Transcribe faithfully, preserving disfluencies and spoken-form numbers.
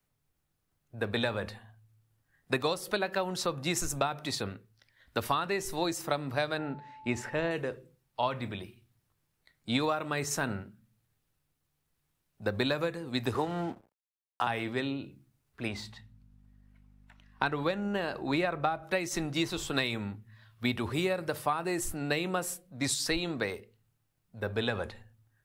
The Beloved. The Gospel accounts of Jesus' baptism, the Father's voice from heaven is heard audibly. You are my Son, the Beloved, with whom I will pleased. And when we are baptized in Jesus' name, we to hear the Father's name as the same way, the Beloved.